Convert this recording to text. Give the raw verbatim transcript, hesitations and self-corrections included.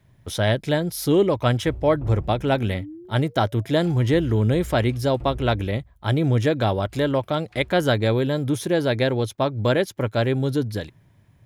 वेवसायांतल्यान स लोकांचें पोट भरपाक लागलें आनी तातूंतल्यान म्हजें लोनय फारीक जावपाक लागलें आनी म्हज्या गांवांतल्या लोकांक एका जाग्यावयल्यान दुसऱ्या जाग्यार वचपाक बरेच प्रकारे मजत जाली.